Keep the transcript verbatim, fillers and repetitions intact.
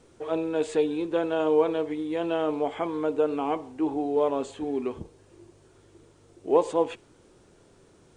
وأن سيدنا ونبينا محمدا عبده ورسوله وصفيه